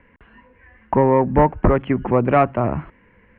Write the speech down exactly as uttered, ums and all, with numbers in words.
Колобок против квадрата.